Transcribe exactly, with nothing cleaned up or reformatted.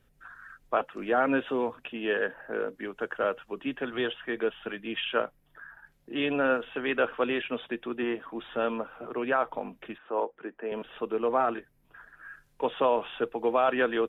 patru Janezu, ki je bil takrat voditelj verskega središča, in seveda hvaležnosti tudi vsem rojakom, ki so pri tem sodelovali. Ko so se pogovarjali o